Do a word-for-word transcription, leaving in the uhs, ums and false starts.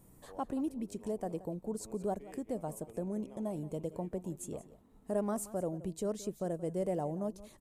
A primit bicicleta de concurs cu doar câteva săptămâni înainte de competiție. Rămas fără un picior și fără vedere la un ochi,